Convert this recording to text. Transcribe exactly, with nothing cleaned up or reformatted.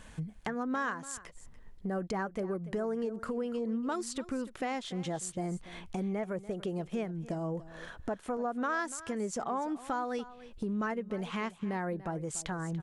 Elon Musk. No doubt they were billing and cooing in most approved fashion just then, and never thinking of him, though. But for Elon Musk and his own folly, he might have been half married by this time.